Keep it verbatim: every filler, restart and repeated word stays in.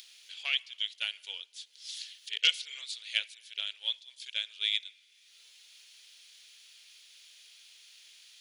heute durch dein Wort. Wir öffnen unsere Herzen für dein Wort und für dein Reden.